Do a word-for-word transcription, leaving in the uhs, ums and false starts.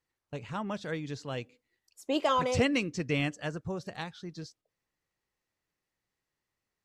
Like, how much are you just like speak on pretending it. to dance as opposed to actually just